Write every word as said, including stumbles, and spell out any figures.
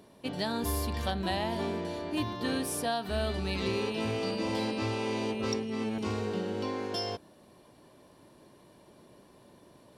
et d'un sucre amer et de saveurs mêlées.